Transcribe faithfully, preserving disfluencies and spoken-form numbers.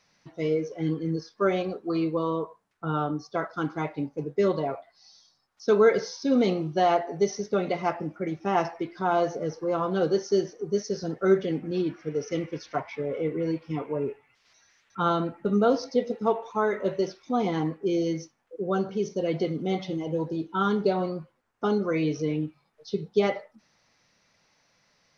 phase, and in the spring we will um, start contracting for the build out. So we're assuming that this is going to happen pretty fast because, as we all know, this is this is an urgent need for this infrastructure. It really can't wait. Um, the most difficult part of this plan is one piece that I didn't mention, and it will be ongoing fundraising to get